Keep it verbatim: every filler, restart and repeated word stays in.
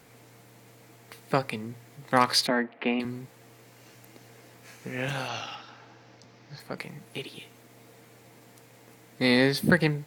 Fucking Rockstar game. Ugh. This fucking idiot. Yeah, this freaking